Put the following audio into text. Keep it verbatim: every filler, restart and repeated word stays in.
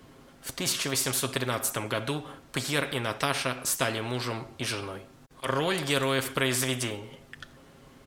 В тысяча восемьсот тринадцатом году Пьер и Наташа стали мужем и женой. Роль героев произведений.